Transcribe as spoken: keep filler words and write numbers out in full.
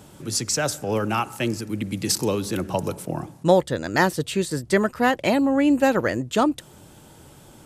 was successful are not things that would be disclosed in a public forum. Moulton, a Massachusetts Democrat and Marine veteran, jumped